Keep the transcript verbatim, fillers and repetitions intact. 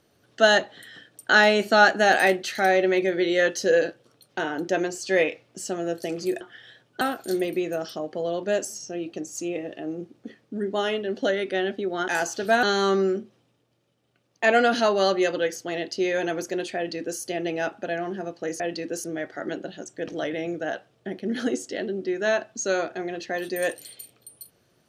but I thought that I'd try to make a video to uh, demonstrate some of the things you uh, or maybe they'll help a little bit so you can see it and rewind and play again if you want. Asked about. Um, I don't know how well I'll be able to explain it to you, and I was going to try to do this standing up, but I don't have a place to do this in my apartment that has good lighting that I can really stand and do that, so I'm going to try to do it